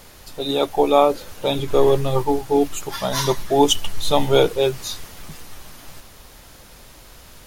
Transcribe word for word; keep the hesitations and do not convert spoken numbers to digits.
Haleakaloha's French governor, who hopes to find a post somewhere else.